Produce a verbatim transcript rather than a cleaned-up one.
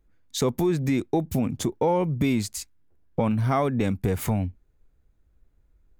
suppose dey open to all based on how dem perform.